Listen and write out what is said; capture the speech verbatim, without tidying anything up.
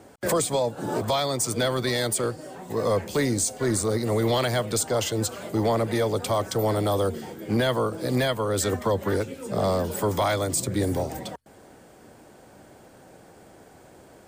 First of all, violence is never the answer. Uh, please, please, uh, you know, we want to have discussions. We want to be able to talk to one another. Never, never is it appropriate uh, for violence to be involved.